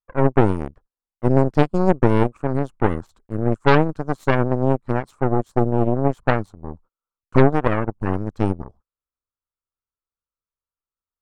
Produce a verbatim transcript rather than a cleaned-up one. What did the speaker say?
obeyed, and then taking a bag from his breast, and referring to the ceremony accounts for which they made him responsible, pulled it out upon the table.